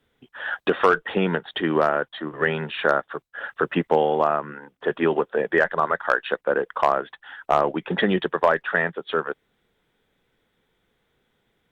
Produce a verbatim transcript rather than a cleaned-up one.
deferred payments to uh, to arrange uh, for for people um, to deal with the, the economic hardship that it caused. Uh, we continue to provide transit service